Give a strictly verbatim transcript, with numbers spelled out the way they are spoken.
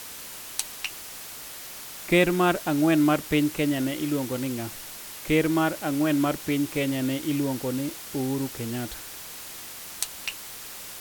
Ker mar ang'wen mar piny Kenya ne iluongo ni ng'a? Ker mar ang'wen mar piny Kenya ne iluongo ni Uhuru Kenyatta.